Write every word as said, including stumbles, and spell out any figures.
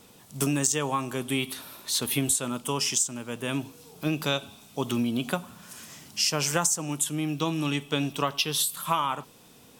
Dumnezeu a îngăduit să fim sănătoși și să ne vedem încă o duminică și aș vrea să mulțumim Domnului pentru acest har